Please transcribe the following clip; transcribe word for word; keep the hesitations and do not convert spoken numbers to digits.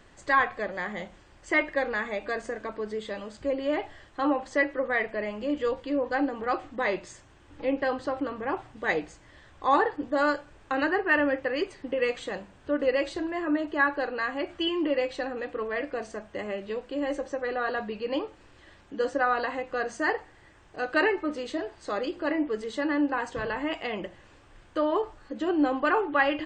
Start करना है, set करना है कर्सर का पोजीशन, उसके लिए हम ऑफसेट प्रोवाइड करेंगे जो कि होगा number of bytes, in terms of number of bytes. और the another parameter is direction. तो डायरेक्शन में हमें क्या करना है, तीन डायरेक्शन हमें प्रोवाइड कर सकते हैं, जो कि है सबसे पहला वाला बिगिनिंग, दूसरा वाला है cursor current position, sorry current position, and last वाला है एंड। तो जो नंबर ऑफ बाइट